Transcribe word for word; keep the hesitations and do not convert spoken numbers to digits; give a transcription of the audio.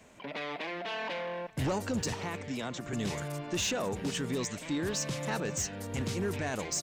Welcome to Hack the Entrepreneur, the show which reveals the fears, habits, and inner battles